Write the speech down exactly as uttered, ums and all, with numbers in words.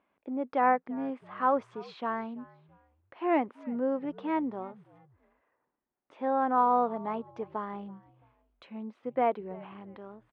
In the darkness houses shine, parents move the candles, till on all the night divine turns the bedroom handles.